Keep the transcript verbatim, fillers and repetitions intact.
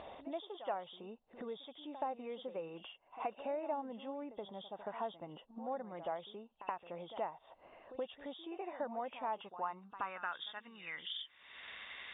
Missus Darcy, who was sixty-five years of age, had carried on the jewelry business of her husband, Mortimer Darcy, after his death, which preceded her more tragic one by about seven years.